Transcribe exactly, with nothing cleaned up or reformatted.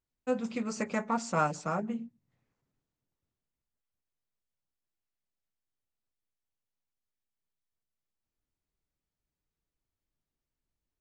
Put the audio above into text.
do que você quer passar, sabe?